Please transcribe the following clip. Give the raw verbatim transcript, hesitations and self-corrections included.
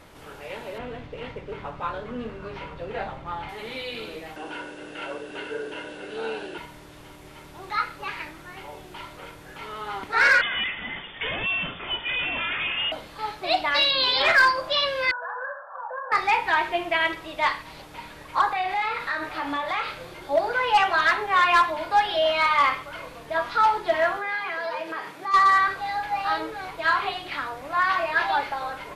係啊係啊，你食一食啲頭髮啦，咁你每個程組都有頭髮。咦！唔該曬，唔該。啊！聖誕節好驚啊！今日咧就係聖誕節啊！我哋咧，嗯，琴日咧好多嘢玩㗎，有好多嘢啊！有抽獎啦，有禮物啦，嗯，有氣球啦，有一個袋。